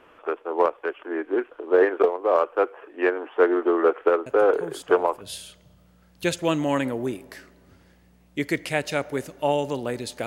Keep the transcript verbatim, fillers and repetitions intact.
kısmı bahsetlidir ve aynı zamanda ATAD yeni müstakil devletlerde cemaat. Just one morning a week, you could catch up with all the latest